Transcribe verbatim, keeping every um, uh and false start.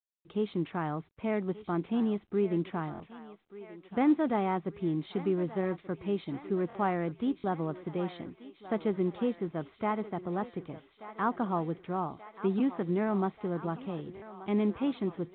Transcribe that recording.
trials paired with spontaneous breathing trials. Benzodiazepines should be reserved for patients who require a deep level of sedation, such as in cases of status epilepticus, alcohol withdrawal, the use of neuromuscular blockade, and in patients with